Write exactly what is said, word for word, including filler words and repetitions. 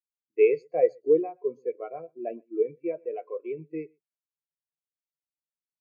De esta escuela conservará la influencia de la corriente